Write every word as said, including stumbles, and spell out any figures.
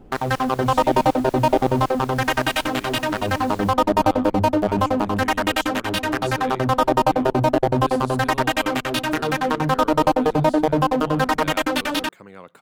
Coming out of